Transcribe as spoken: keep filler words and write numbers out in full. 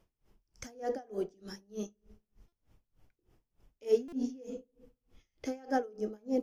tayagala ogimanye eyiye tayagala ogimanye